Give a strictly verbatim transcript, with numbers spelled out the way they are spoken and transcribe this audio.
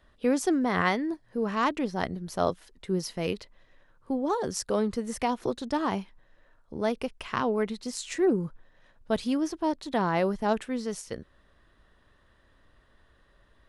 Here was a man who had resigned himself to his fate, who was going to the scaffold to die. Like a coward, it is true, but he was about to die without resistance.